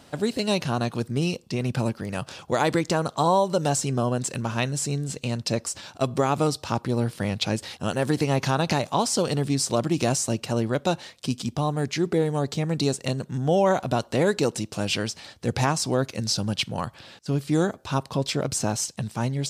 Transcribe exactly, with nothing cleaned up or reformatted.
Everything Iconic with me, Danny Pellegrino, where I break down all the messy moments and behind-the-scenes antics of Bravo's popular franchise. And on Everything Iconic, I also interview celebrity guests like Kelly Ripa, Keke Palmer, Drew Barrymore, Cameron Diaz, and more about their guilty pleasures, their past work, and so much more. So if you're pop culture obsessed and find yourself